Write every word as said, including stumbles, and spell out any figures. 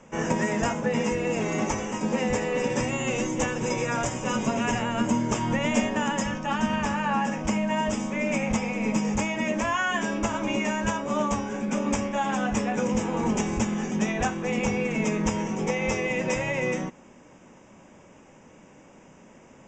De la fe, ese ardía apagará del altar que nace en el alma mía la voluntad de la luz de la fe.